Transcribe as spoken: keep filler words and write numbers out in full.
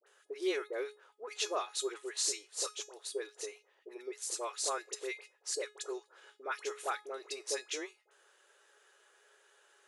A year ago, which of us would have received such a possibility in the midst of our scientific, sceptical, matter-of-fact nineteenth century?